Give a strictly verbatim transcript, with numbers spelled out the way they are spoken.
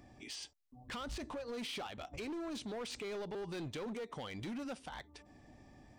Consequently, Shiba Inu is more scalable than Dogecoin due to the fact